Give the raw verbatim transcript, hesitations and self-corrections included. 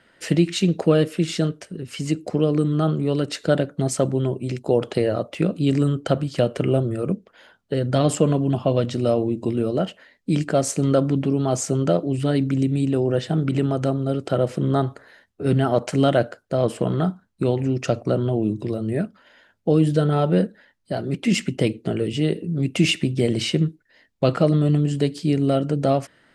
Friction coefficient fizik kuralından yola çıkarak NASA bunu ilk ortaya atıyor. Yılını tabii ki hatırlamıyorum. Ee, Daha sonra bunu havacılığa uyguluyorlar. İlk aslında bu durum aslında uzay bilimiyle uğraşan bilim adamları tarafından öne atılarak daha sonra yolcu uçaklarına uygulanıyor. O yüzden abi ya müthiş bir teknoloji, müthiş bir gelişim. Bakalım önümüzdeki yıllarda daha